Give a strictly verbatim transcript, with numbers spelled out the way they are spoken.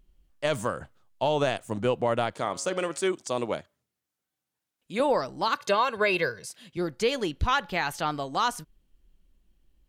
ever. All that from Built Bar dot com. Segment number two, it's on the way. You're Locked On Raiders, your daily podcast on the Las